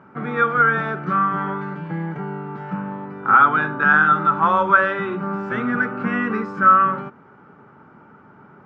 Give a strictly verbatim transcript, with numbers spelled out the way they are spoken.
Be over it long. I went down the hallway singing a candy song.